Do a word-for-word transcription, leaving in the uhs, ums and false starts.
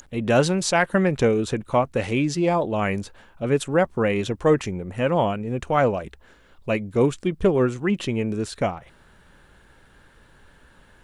A dozen Sacramentos had caught the hazy outlines of its rep rays approaching them head-on in the twilight, like ghostly pillars reaching into the sky.